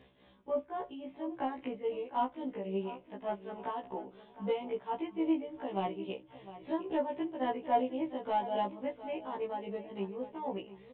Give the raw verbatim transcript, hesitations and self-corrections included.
उसका ई श्रम कार्ड के जरिए आकलन कर रही है तथा श्रम कार्ड को बैंक खाते से भी लिंक करवा रही है। श्रम प्रवर्तन पदाधिकारी ने सरकार द्वारा भविष्य में आने वाली विभिन्न योजनाओं में